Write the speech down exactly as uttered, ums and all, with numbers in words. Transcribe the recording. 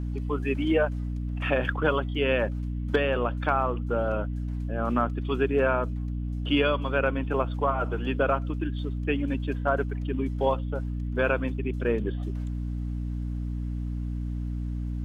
tifoseria è quella che è bella, calda, è una tifoseria che ama veramente la squadra, gli darà tutto il sostegno necessario perché lui possa veramente riprendersi.